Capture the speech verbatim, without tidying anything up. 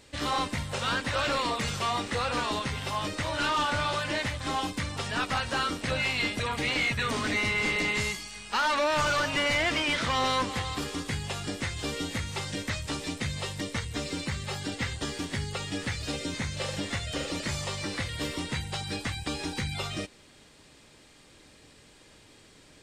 میخوام من تو رو میخوام تو رو میخوام اونا رو نمیخوام نفسم توی تو میدونی هوا رو نمیخوام